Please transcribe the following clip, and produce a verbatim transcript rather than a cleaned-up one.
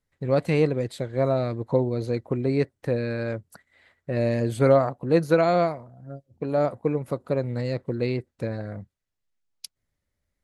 دلوقتي هي اللي بقت شغالة بقوة زي كلية آه، آه، زراعة. كلية زراعة آه، كلها كله مفكر إن هي كلية